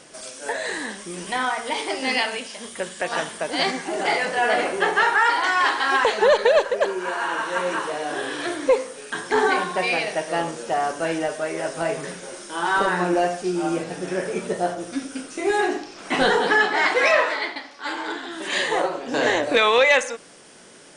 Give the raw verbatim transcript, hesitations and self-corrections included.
No, la, no la risa. Canta, canta, canta. Dale otra vez. Canta, canta, canta, baila, baila, baila. Como lo hacía. Lo voy a subir.